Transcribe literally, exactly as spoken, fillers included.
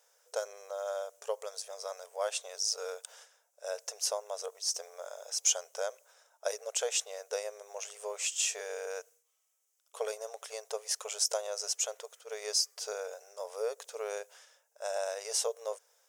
ten problem związany właśnie z tym, co on ma zrobić z tym sprzętem, a jednocześnie dajemy możliwość kolejnemu klientowi skorzystania ze sprzętu, który jest nowy, który jest od nowa.